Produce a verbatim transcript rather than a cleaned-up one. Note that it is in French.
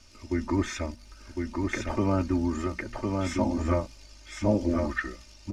rue Gossin, rue Gossin, quatre-vingt-douze, quatre-vingt-douze, cent vingt, Montrouge.